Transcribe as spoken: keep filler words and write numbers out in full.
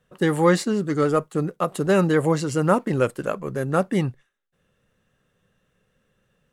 their voices, because up to up to then their voices are not being lifted up, or they're not being